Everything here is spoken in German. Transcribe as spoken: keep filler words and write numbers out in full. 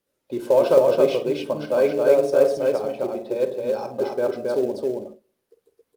Die Forscher berichten von steigender seismischer Aktivität in der abgesperrten Zone.